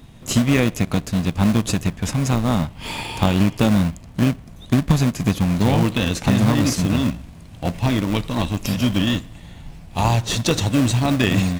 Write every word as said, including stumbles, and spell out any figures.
디비아이텍 같은 이제 반도체 대표 삼 사가 다 일단은 일 퍼센트대 정도 반등하고 있습니다. 업황 이런 걸 떠나서 주주들이 아 진짜 자존심 상한데 음.